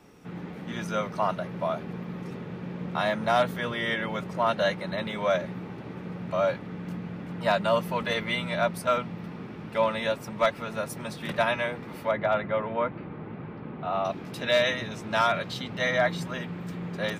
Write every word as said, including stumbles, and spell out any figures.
You deserve a Klondike bar. I am not affiliated with Klondike in any way. But, yeah, another full day of eating episode. Going to get some breakfast at Smith Street Diner before I gotta go to work. Uh, today is not a cheat day, actually. Today's